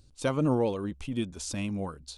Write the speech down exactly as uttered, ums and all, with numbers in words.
Savonarola repeated the same words.